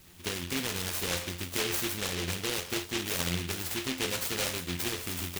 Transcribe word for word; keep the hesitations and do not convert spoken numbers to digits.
Del Vino Neosofi, pittore sismale, laureò a tutti gli anni dell'Istituto Nazionale di Geofisica